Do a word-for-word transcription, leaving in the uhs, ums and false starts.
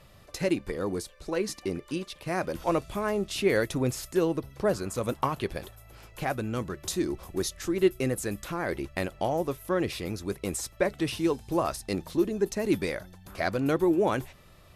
Teddy Bear was placed in each cabin on a pine chair to instill the presence of an occupant. Cabin number two was treated in its entirety and all the furnishings with Inspector Shield Plus, including the teddy bear. Cabin number one